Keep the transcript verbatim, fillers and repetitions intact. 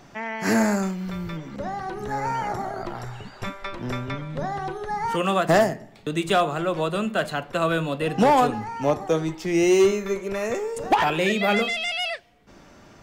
শোনো বাচ্চা, যদি চাও ভালো বদন তা ছাড়তে হবে মদের মদ। মদ তো আমি ছুঁয়েই দেখি না। তাহলেই ভালো।